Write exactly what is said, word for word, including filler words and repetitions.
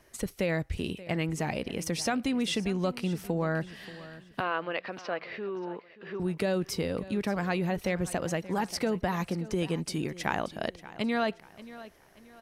to therapy and anxiety? Is there something we should be looking for um, when it comes to like who who we go to? You were talking about how you had a therapist that was like, let's go back and dig into your childhood. And you're like,